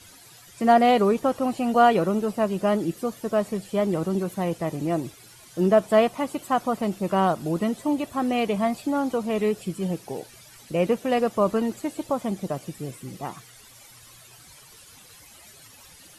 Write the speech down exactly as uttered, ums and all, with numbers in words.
지난해 로이터 통신과 여론조사기관 입소스가 실시한 여론조사에 따르면 응답자의 팔십사 퍼센트가 모든 총기 판매에 대한 신원조회를 지지했고 레드플래그법은 칠십 퍼센트가 지지했습니다.